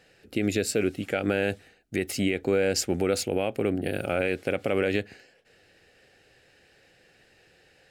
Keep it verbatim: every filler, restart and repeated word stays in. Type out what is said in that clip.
tím, že se dotýkáme věcí, jako je svoboda slova a podobně. A je teda pravda, že